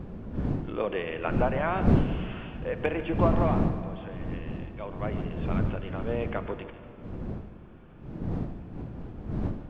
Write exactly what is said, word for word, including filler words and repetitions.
Lore landarea, e, perritxuko arroa, pues, e, gaur bai, zalantzarik gabe, kanpotik